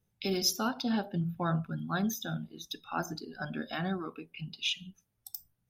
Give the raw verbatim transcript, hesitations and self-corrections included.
It is thought to have been formed when limestone is deposited under anaerobic conditions.